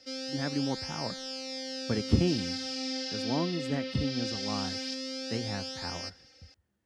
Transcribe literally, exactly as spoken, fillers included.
didn't have any more power. But a king, as long as that king is alive, they have power.